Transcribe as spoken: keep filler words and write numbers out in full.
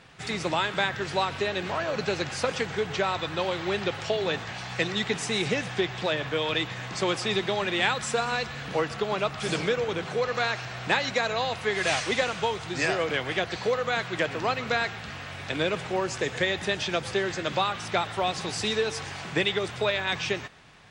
The linebackers locked in, and Mariota does a, such a good job of knowing when to pull it, and you can see his big playability. So it's either going to the outside or it's going up to the middle with the quarterback. Now you got it all figured out. We got them both yeah. zeroed in. We got the quarterback, we got the running back, and then, of course, they pay attention upstairs in the box. Scott Frost will see this. Then he goes play action.